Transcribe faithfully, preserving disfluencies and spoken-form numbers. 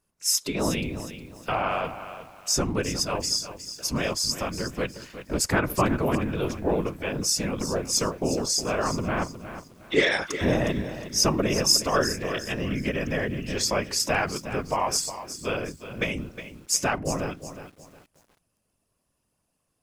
stealing uh, somebody's else, somebody else's thunder, but it was kind of fun going into those world events, you know, the red circles that are on the map. Yeah. And somebody has started it, and then you get in there and you just like stab the boss, the main, stab one of them.